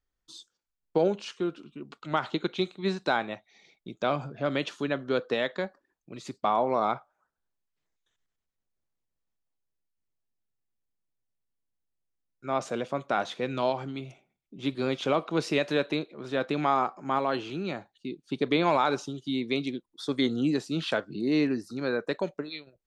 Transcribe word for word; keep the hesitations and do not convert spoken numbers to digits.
pontos que eu, que eu marquei que eu tinha que visitar, né? Então, realmente fui na biblioteca municipal lá. Nossa, ela é fantástica, é enorme, gigante. Logo que você entra, já tem, você já tem uma, uma lojinha que fica bem ao lado, assim, que vende souvenirs, assim, chaveiros, imãs. Até comprei um.